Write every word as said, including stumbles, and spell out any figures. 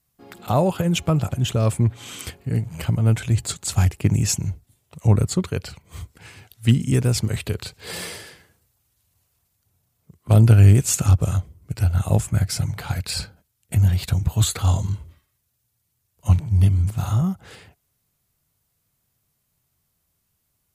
Auch entspannter einschlafen kann man natürlich zu zweit genießen oder zu dritt, wie ihr das möchtet. Wandere jetzt aber mit deiner Aufmerksamkeit in Richtung Brustraum und nimm wahr,